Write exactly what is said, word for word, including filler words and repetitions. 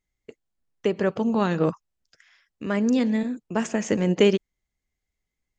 Te propongo algo. Mañana vas al cementerio